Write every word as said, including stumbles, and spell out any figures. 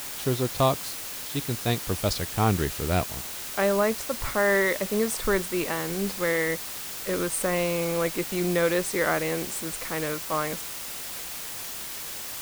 Scherzer talks, she can thank Professor Condrey for that one. I liked the part, I think it was towards the end, where it was saying, like, if you notice your audience is kind of falling